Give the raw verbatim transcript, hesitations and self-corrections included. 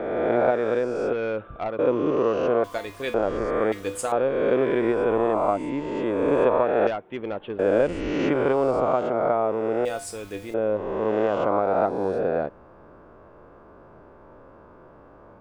care vrem să arătăm care cred în acest proiect de țară, nu trebuie să rămânem pasivi și se poate de activ în acest demers și împreună să facem ca România să devină România cea mare de acum o sută de ani.